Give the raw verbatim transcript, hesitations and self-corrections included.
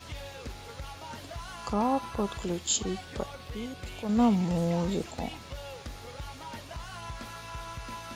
как подключить подписку на музыку